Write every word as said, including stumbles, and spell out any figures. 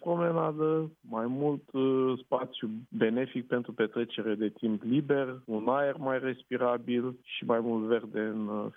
promenadă, mai mult uh, spațiu benefic pentru petrecere de timp liber, un aer mai respirabil și mai mult verde în uh,